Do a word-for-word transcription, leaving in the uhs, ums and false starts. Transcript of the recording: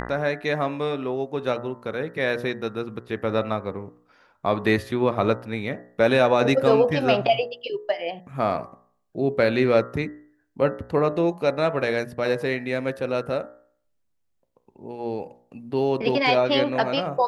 लगता है कि हम लोगों को जागरूक करें कि ऐसे दस दस बच्चे पैदा ना करो। अब देश की वो हालत नहीं है, पहले आबादी वो कम लोगों थी की जब। मेंटेलिटी के ऊपर है। हाँ, वो पहली बात थी। बट थोड़ा तो करना पड़ेगा इंस्पायर, जैसे इंडिया में चला था वो, दो दो लेकिन के आई आगे थिंक नो, है अभी ना।